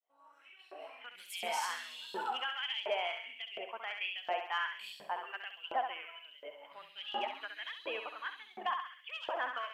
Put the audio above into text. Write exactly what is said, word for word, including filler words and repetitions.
であの苦笑いでインタビューで答えていただいたあの方もいたということでですね、本当に安かったなっていうこともあったんですが、今日はちゃんと